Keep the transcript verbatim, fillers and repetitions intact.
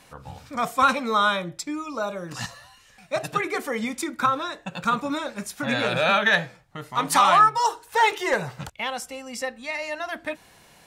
A fine line, two letters. That's pretty good for a YouTube comment. Compliment. It's pretty yeah, good. Okay. I'm, I'm tolerable? Thank you. Anna Staley said, yay, another pit.